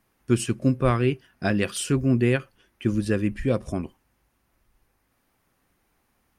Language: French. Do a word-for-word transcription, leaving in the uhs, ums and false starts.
peut se comparer à l'air secondaire que vous avez pu apprendre.